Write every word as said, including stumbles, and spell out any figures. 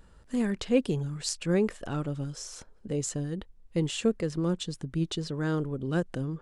"They are taking our strength out of us," they said, and shook as much as the beeches around would let them.